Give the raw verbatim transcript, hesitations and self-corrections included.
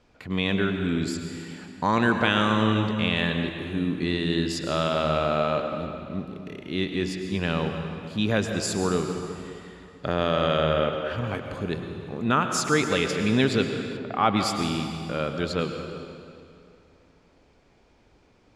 commander who's honor-bound and who is, uh, is, you know, he has this sort of, uh, how do I put it? Not straight-laced. I mean, there's a, obviously, uh, there's a